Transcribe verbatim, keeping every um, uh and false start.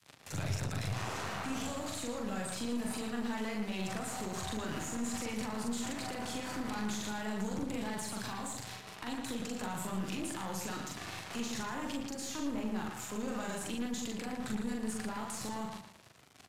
Die Hochtour läuft hier in der Firmenhalle in Melk auf Hochtouren. fünfzehntausend Stück der Kirchenwandstrahler wurden bereits verkauft, ein Drittel davon ins Ausland. Die Strahler gibt es schon länger. Früher war das Innenstück ein glühendes Quarzrohr.